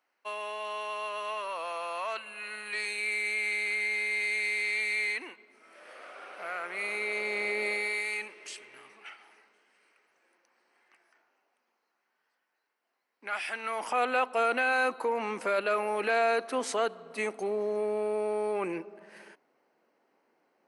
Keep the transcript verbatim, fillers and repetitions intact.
آمين. نحن خلقناكم فلولا تصدقون